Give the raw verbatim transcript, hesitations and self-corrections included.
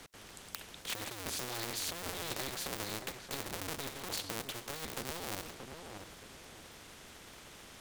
Trading slice three eggs a week, it wouldn't be possible to break the law.